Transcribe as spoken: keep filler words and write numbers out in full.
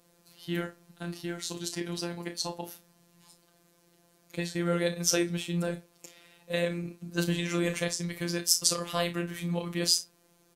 here and here, so just take those out and we'll get the top off. Okay, so here we're getting inside the machine now. Um, this machine is really interesting because it's a sort of hybrid between what would be a